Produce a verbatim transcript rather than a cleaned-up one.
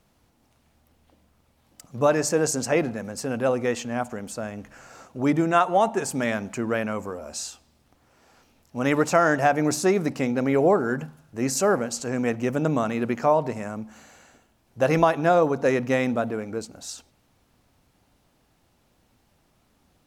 But his citizens hated him and sent a delegation after him, saying, "We do not want this man to reign over us." When he returned, having received the kingdom, he ordered these servants to whom he had given the money to be called to him, that he might know what they had gained by doing business.